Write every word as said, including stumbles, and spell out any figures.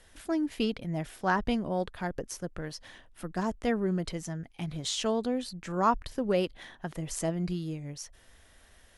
shuffling feet in their flapping old carpet slippers forgot their rheumatism, and his shoulders dropped the weight of their seventy years.